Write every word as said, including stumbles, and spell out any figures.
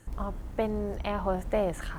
อ๋อเป็นแอร์โฮสเตสค่ะ